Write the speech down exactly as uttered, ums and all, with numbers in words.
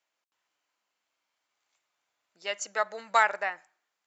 я тебя бумбарда